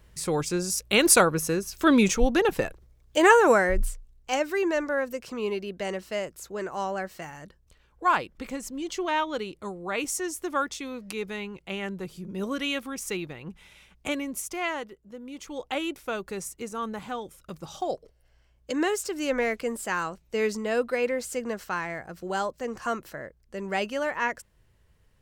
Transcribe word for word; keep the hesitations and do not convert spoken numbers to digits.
resources and services for mutual benefit. In other words, every member of the community benefits when all are fed. Right, because mutuality erases the virtue of giving and the humility of receiving, and instead, the mutual aid focus is on the health of the whole. In most of the American South, there's no greater signifier of wealth and comfort than regular access